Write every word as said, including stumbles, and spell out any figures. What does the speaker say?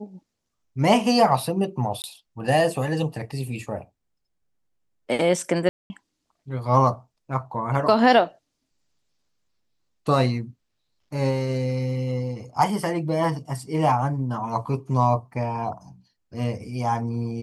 ما هي عاصمة مصر؟ وده سؤال لازم تركزي فيه شوية. آه، اسكندرية. غلط، القاهرة. القاهرة. طيب، آه... عايز أسألك بقى أسئلة عن علاقتنا ك آه... يعني